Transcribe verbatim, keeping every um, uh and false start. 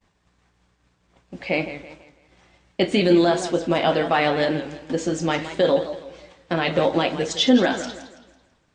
Okay. It's even less with my other violin. This is my fiddle, and I don't like this chin rest.